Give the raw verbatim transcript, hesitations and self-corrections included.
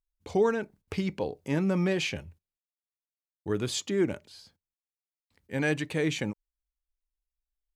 important people in the mission were the students. In education,